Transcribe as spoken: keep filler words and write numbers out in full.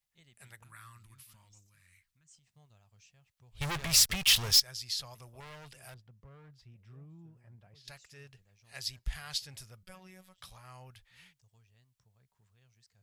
and the ground would fall away. He would be speechless as he saw the world, as the birds he drew and dissected, as he passed into the belly of a cloud,